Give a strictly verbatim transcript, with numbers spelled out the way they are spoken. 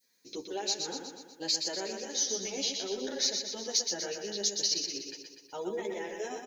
Citoplasma, l'asteroide s'uneix a un receptor d'esteroides específic, a una llarga